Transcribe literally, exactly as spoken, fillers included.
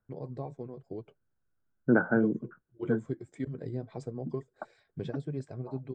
نقط ضعفه ونقط قوته. ده ولو حقيقي. ولو مم. في في يوم من الأيام حصل موقف مش عايزه يستعملها ضده،